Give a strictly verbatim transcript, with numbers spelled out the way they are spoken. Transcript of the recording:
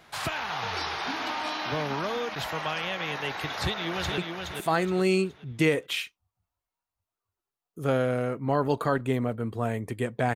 Foul. The road is for Miami, and they continue. Into, Finally, ditch the Marvel card game I've been playing to get back